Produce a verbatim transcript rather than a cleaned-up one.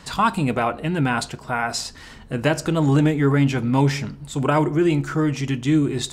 talking about in the masterclass, that's going to limit your range of motion. So what I would really encourage you to do is